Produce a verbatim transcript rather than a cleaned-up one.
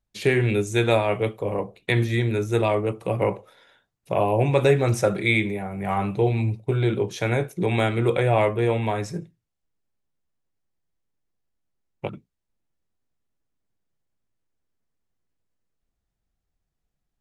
شيري منزلة عربيات كهرباء، ام جي منزلة عربيات كهرباء. فهم دايما سابقين، يعني عندهم كل الاوبشنات اللي هم يعملوا اي عربية هم عايزينها.